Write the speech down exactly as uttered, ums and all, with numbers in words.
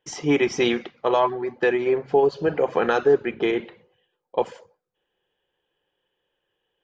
This he received, along with the reinforcement of another brigade of